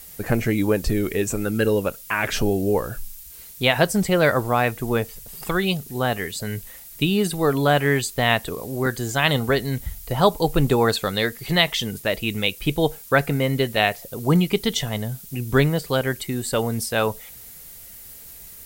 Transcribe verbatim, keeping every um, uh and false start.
the country you went to is in the middle of an actual war. Yeah, Hudson Taylor arrived with three letters, and these were letters that were designed and written to help open doors for him. They were connections that he'd make. People recommended that when you get to China, you bring this letter to so-and-so.